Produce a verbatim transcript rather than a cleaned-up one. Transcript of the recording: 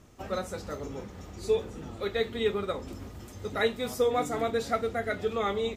করার চেষ্টা করব। সো ওইটা একটু ইয়ে করে দাও। তো থ্যাংক ইউ সো মাচ আমাদের সাথে থাকার জন্য। আমি